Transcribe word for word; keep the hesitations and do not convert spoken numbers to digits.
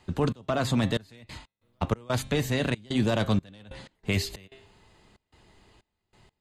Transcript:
el puerto para someterse a pruebas P C R y ayudar a contener este